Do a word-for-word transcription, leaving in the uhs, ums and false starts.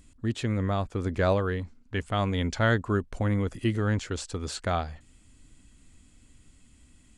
Reaching the mouth of the gallery, they found the entire group pointing with eager interest to the sky.